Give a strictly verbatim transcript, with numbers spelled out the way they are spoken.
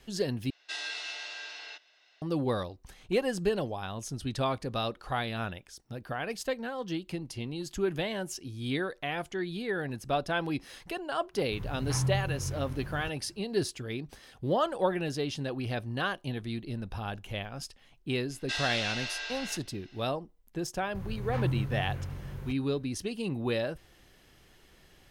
and views on the world. It has been a while since we talked about cryonics. But cryonics technology continues to advance year after year, and it's about time we get an update on the status of the cryonics industry. One organization that we have not interviewed in the podcast is the Cryonics Institute. Well, this time we remedy that. We will be speaking with